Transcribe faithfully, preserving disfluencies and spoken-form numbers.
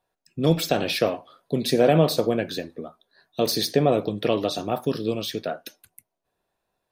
No obstant això, considerem el següent exemple: el sistema de control de semàfors d'una ciutat.